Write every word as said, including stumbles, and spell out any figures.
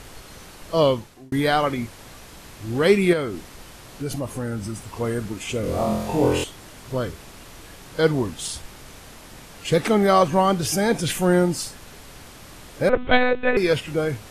of reality radio. This, my friends, is the Clay Edwards Show. I'm, of course, Clay Edwards. Check on y'all's Ron DeSantis friends. Had a bad day yesterday.